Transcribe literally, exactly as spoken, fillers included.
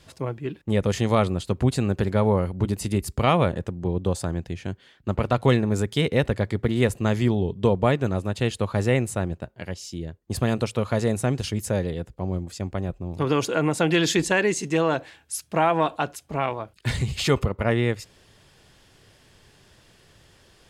автомобиль. Нет, очень важно, что Путин на переговорах будет сидеть справа, это было до саммита еще. На протокольном языке это, как и приезд на виллу до Байдена, означает, что хозяин саммита — Россия. Несмотря на то, что хозяин саммита — Швейцария, это, по-моему, всем понятно. Ну, потому что, на самом деле, Швейцария сидела справа от справа. Еще правее.